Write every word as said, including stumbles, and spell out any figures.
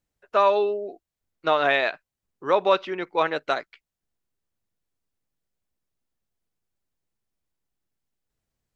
Tal. Não, é. Robot Unicorn Attack.